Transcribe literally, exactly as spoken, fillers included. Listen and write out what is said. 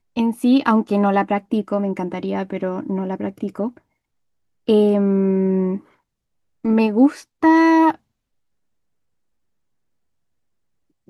En sí, aunque no la practico, me encantaría, pero no la practico. em, Me gusta